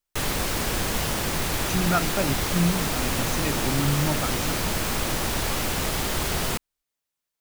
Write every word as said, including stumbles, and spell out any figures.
Tu ne maries pas les Fumons avec un célèbre monument parisien.